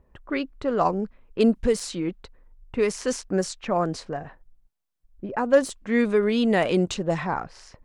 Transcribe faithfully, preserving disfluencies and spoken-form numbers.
creaked along in pursuit to assist Miss Chancellor. The others drew Verena into the house.